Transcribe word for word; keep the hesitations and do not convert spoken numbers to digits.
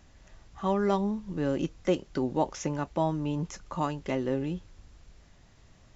how long will it take to walk Singapore Mint Coin Gallery